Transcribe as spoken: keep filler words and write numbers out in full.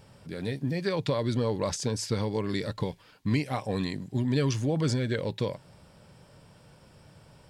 Ja ne, nejde o to, aby sme o vlastenectve hovorili ako my a oni. Mne už vôbec nejde o to.